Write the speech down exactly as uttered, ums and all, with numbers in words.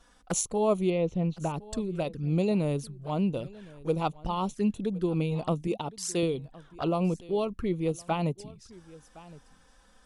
A score of years hence that too that milliners wonder will have passed into the domain of the absurd, along with all previous vanities.